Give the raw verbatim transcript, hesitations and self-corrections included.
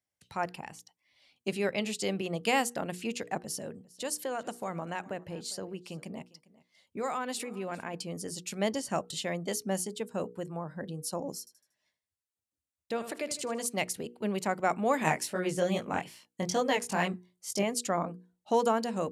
podcast. If you're interested in being a guest on a future episode, just fill out the form on that webpage so we can connect. Your honest review on iTunes is a tremendous help to sharing this message of hope with more hurting souls. Don't forget to join us next week when we talk about more hacks for a resilient life. Until next time, stand strong, hold on to hope,